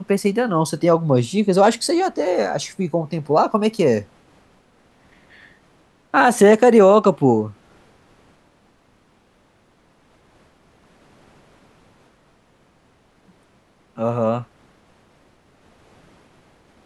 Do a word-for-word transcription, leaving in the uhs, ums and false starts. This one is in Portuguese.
pensei ainda não. Você tem algumas dicas? Eu acho que você já até, acho que ficou um tempo lá, como é que é? Ah, você é carioca, pô. Aham.